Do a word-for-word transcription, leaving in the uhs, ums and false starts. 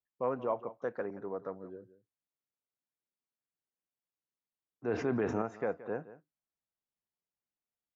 पवन job कब तक करेंगे तो बता मुझे। तो इसलिए बिजनेस कहते हैं।